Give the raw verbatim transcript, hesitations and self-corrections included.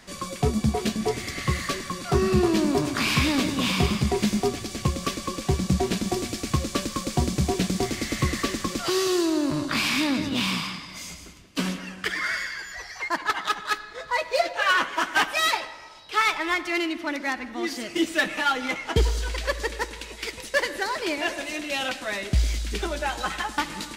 Doing any pornographic bullshit. He said, hell yeah. That's what's on here. That's an Indiana phrase. Do it without laughing.